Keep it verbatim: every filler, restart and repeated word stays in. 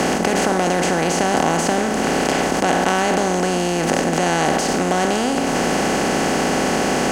good for Mother Teresa, awesome. But I believe that money